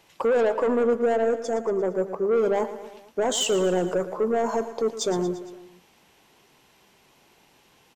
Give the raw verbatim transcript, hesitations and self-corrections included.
kubera ko muri gare aho cyagombaga kubera bashoboraga kuba hato cyane.